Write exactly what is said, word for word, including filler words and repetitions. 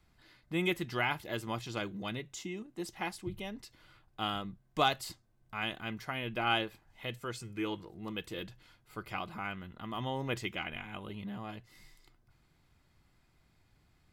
Didn't get to draft as much as I wanted to this past weekend, um, but I, I'm trying to dive headfirst into the old limited for Kaldheim, and I'm, I'm a limited guy now, you know. I